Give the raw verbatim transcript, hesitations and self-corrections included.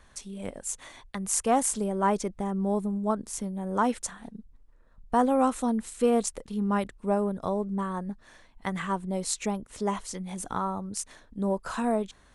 years, and scarcely alighted there more than once in a lifetime, Bellerophon feared that he might grow an old man, and have no strength left in his arms, nor courage